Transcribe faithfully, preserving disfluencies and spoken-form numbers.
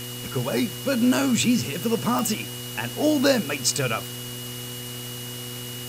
look away, but no, she's here for the party, and all their mates turn up.